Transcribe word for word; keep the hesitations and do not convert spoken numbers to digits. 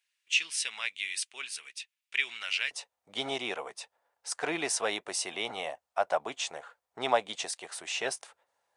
Учился магию использовать, приумножать, генерировать. Скрыли свои поселения от обычных, немагических существ,